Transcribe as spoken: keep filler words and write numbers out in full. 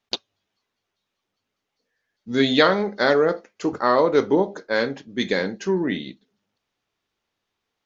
The young Arab took out a book and began to read.